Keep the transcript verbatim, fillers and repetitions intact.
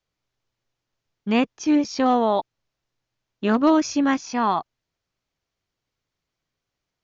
熱中症を予防しましょう。